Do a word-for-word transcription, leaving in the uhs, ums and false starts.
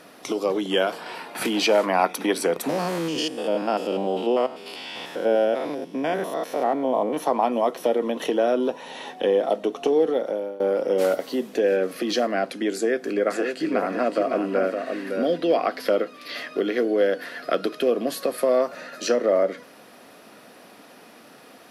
لغوية في جامعة بير زيت. مهم هذا الموضوع نعرف أكثر عنه أو نفهم عنه أكثر من خلال الدكتور أكيد في جامعة بير زيت اللي راح يحكي لنا عن هذا الموضوع أكثر، واللي هو الدكتور مصطفى جرار.